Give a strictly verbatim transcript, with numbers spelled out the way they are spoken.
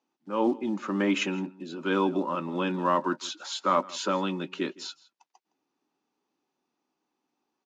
No information is available on when Roberts stopped selling the kits.